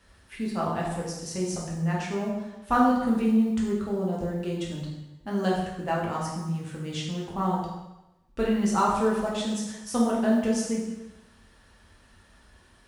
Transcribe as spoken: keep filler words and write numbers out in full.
Futile efforts to say something natural found it convenient to recall another engagement, and left without asking the information required. But in his after-reflections, somewhat unjustly